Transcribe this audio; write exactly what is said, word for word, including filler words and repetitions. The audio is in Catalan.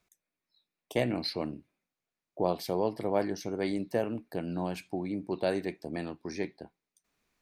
Què no són: qualsevol treball o servei intern que no es pugui imputar directament al projecte.